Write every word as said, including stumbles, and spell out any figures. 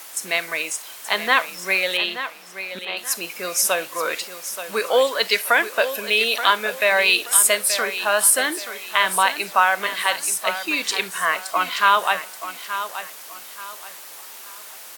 It's memories. And that really, and that really makes me feel so good. We all are different, but for me, I'm a very sensory person, and my environment has a huge impact on how I on how I